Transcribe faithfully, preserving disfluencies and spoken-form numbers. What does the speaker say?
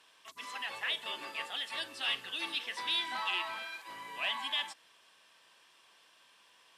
Ich bin von der Zeitung. Hier soll es irgend so ein grünliches Wesen geben. Wollen Sie dazu?